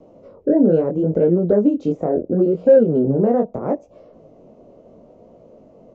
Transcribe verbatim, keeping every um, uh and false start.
Unuia dintre ludovicii sau wilhelmii numerătați